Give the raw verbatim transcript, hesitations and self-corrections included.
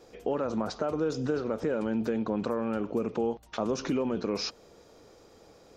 Horas más tarde, desgraciadamente, encontraron el cuerpo a dos kilómetros